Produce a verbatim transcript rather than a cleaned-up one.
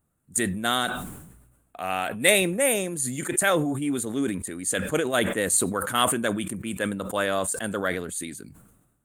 did not uh, name names, you could tell who he was alluding to. He said, put it like this, so we're confident that we can beat them in the playoffs and the regular season.